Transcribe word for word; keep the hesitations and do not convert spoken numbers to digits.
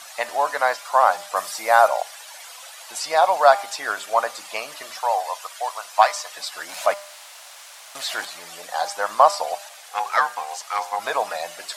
and organized crime from Seattle. The Seattle racketeers wanted to gain control of the Portland vice industry by using the Teamsters Union as their muscle and Airpods as the middleman between